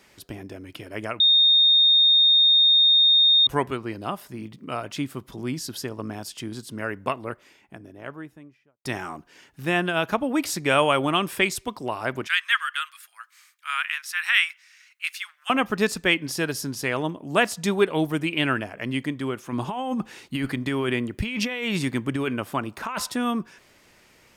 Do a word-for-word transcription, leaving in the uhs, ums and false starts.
This pandemic hit. I got appropriately enough, the uh, chief of police of Salem, Massachusetts, Mary Butler, and then everything shut down. Then uh, a couple weeks ago, I went on Facebook Live, which I'd never done before, uh, and said, hey, if you want to participate in Citizen Salem, let's do it over the internet. And you can do it from home, you can do it in your P Js, you can do it in a funny costume.